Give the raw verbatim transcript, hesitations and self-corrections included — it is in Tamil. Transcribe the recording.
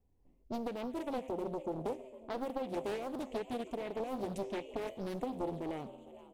இந்த நண்பர்களை தொடர்பு கொண்டு அவர்கள் எதையாவது கேட்டிருக்கிறார்களா என்று கேட்க நீங்கள் விரும்பலாம்.